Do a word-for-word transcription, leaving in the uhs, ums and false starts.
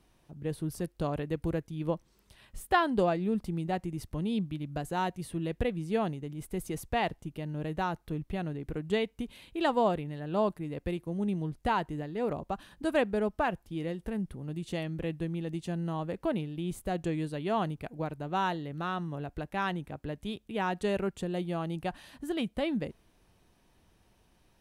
sul settore depurativo. Stando agli ultimi dati disponibili, basati sulle previsioni degli stessi esperti che hanno redatto il piano dei progetti, i lavori nella Locride per i comuni multati dall'Europa dovrebbero partire il trentuno dicembre duemiladiciannove, con in lista Gioiosa Ionica, Guardavalle, Mammola, Placanica, Platì, Riagia e Roccella Ionica. Slitta invece